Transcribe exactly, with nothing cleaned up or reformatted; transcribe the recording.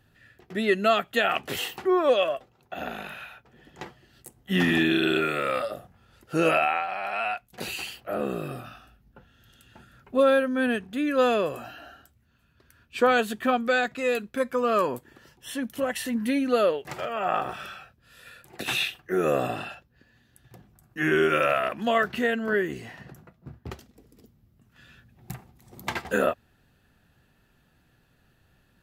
being knocked out. Yeah. Wait a minute, D-Lo tries to come back in. Piccolo suplexing D-Lo. Yeah, Mark Henry. Uh.